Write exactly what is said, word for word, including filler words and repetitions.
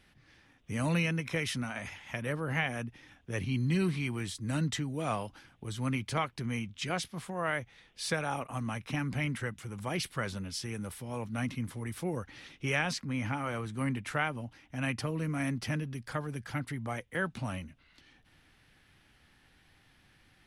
The only indication I had ever had that he knew he was none too well was when he talked to me just before I set out on my campaign trip for the vice presidency in the fall of nineteen forty-four. He asked me how I was going to travel, and I told him I intended to cover the country by airplane.